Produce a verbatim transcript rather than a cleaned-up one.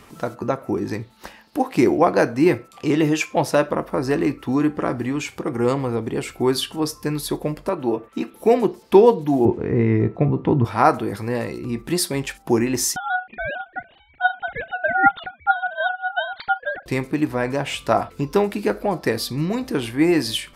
da, da coisa, hein? Porque o H D ele é responsável para fazer a leitura e para abrir os programas, abrir as coisas que você tem no seu computador. E como todo, é, como todo hardware, né, e principalmente por ele ser tempo ele vai gastar. Então o que que acontece? Muitas vezes